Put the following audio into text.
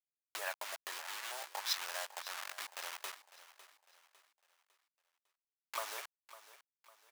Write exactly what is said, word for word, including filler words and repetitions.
y era como que lo mismo o si era cosas diferentes. ¿Mandé? ¿Mandé? ¿Mandé?